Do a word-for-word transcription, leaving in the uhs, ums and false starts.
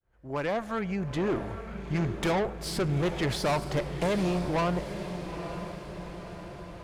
Whatever you do, you don't submit yourself to anyone